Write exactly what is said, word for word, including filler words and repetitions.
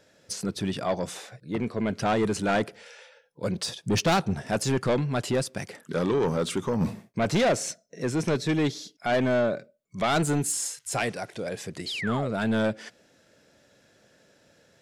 Natürlich auch auf jeden Kommentar, jedes Like. Und wir starten. Herzlich willkommen, Matthias Beck. Ja, hallo, herzlich willkommen. Matthias, es ist natürlich eine Wahnsinnszeit aktuell für dich, ne? Eine